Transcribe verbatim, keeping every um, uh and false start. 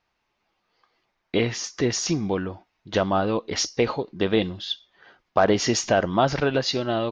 Este símbolo, llamado espejo de Venus, parece estar más relacionado